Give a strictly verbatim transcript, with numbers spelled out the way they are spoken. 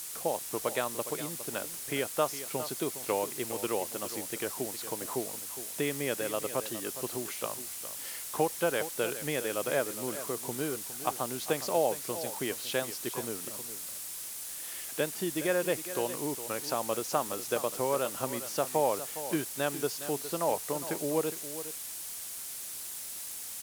Hatpropaganda på internet petas från sitt uppdrag i Moderaternas integrationskommission. Det meddelade partiet på torsdagen. Kort därefter meddelade även Mullsjö kommun att han nu stängs av från sin chefstjänst i kommunen. Den tidigare rektorn och uppmärksammade samhällsdebattören Hamid Safar utnämndes tjugoarton till året